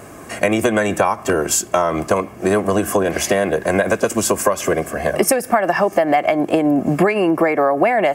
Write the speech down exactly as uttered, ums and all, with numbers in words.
And even many doctors um, don't they don't really fully understand it, and that, that was so frustrating for him. So it's part of the hope then that in, in bringing greater awareness,